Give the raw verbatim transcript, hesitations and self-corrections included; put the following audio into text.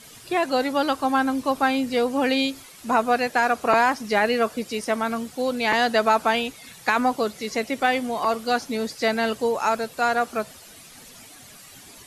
क्या गरीब लोकमानंको पई जो भली भावरे तार प्रयास जारी रखिछि सेमानंकु न्याय देबा पई काम करछि सेति पई मु अर्गस न्यूज चैनल को और तार